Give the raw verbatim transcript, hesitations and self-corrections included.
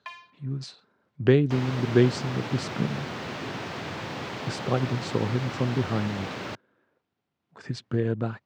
He was bathing in the basin of the spring. The spider saw him from behind, with his bare back